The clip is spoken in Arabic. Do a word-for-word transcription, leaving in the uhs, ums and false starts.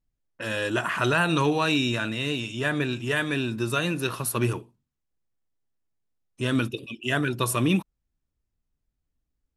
آه لا، حلها ان هو ي- يعني ايه، يعمل يعمل ديزاينز خاصه بيه هو. يعمل تص- يعمل تصاميم.